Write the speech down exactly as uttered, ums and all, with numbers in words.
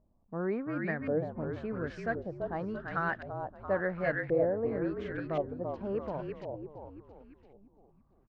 Marie remembers when she was such a tiny tot that her head barely reached above the table.